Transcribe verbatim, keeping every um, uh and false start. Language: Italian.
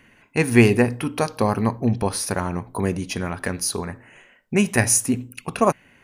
e vede tutto attorno un po' strano, come dice nella canzone. Nei testi ho trovato